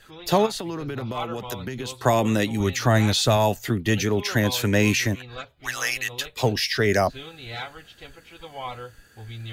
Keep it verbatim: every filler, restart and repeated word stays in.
Tell us a little bit about what the biggest problem that you were trying to solve through digital transformation related to post-trade up. Soon the average temperature of the water will be near